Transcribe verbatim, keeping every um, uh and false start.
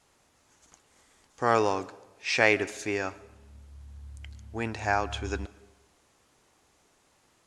Prologue, Shade of Fear. Wind howled through the